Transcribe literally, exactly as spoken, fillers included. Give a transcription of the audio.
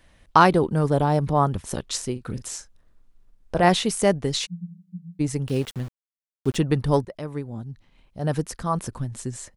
I don't know that I am fond of such secrets. But as she said this, she's engagement, which had been told to everyone, and of its consequences.